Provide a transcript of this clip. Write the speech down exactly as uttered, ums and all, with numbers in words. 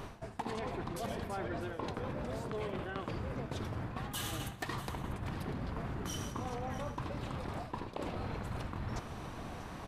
The extra combustion fibers there, slowing it down.